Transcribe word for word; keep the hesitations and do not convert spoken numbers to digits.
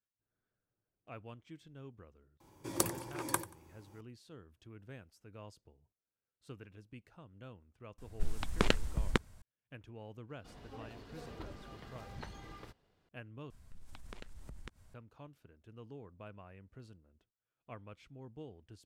I want you to know, brothers, that what has happened to me has really served to advance the gospel, so that it has become known throughout the whole Imperial Guard, and to all the rest that my imprisonment is for Christ. And most become confident in the Lord by my imprisonment, are much more bold to speak